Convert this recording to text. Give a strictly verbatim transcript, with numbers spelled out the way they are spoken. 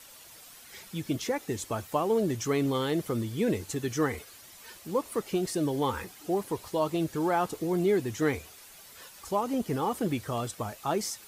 You can check this by following the drain line from the unit to the drain. Look for kinks in the line or for clogging throughout or near the drain. Clogging can often be caused by ice,